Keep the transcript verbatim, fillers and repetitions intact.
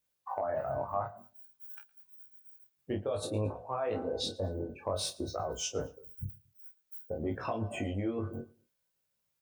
quiet our heart. Because in quietness and in trust is our strength. When we come to you